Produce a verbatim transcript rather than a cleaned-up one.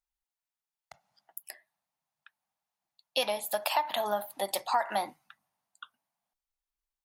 It is the capital of the department.